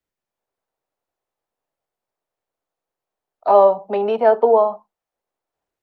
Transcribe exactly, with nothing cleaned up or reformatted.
Ờ, mình đi theo tour.